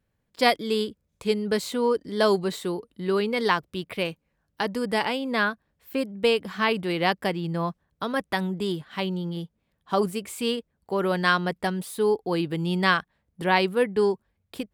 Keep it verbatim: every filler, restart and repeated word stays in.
ꯆꯠꯂꯤ, ꯊꯤꯟꯕꯁꯨ ꯂꯧꯕꯁꯨ ꯂꯣꯏꯅ ꯂꯥꯛꯄꯤꯈ꯭ꯔꯦ, ꯑꯗꯨꯗ ꯑꯩꯅ ꯐꯤꯗꯕꯦꯛ ꯍꯥꯏꯗꯣꯏꯔꯥ ꯀꯔꯤꯅꯣ ꯑꯃꯇꯪꯗꯤ ꯍꯥꯏꯅꯤꯡꯢ, ꯍꯧꯖꯤꯛꯁꯤ ꯀꯣꯔꯣꯅꯥ ꯃꯇꯝꯁꯨ ꯑꯣꯏꯕꯅꯤꯅ ꯗ꯭ꯔꯥꯏꯕꯔꯗꯨ ꯈꯤꯠ